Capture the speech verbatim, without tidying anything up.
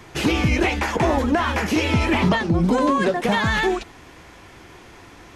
Hiring, unang hiring, manggulo ka.